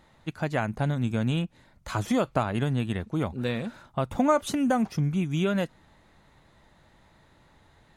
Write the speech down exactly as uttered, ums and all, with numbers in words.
하지 않다는 의견이 다수였다 이런 얘기를 했고요. 네. 어, 통합신당 준비위원회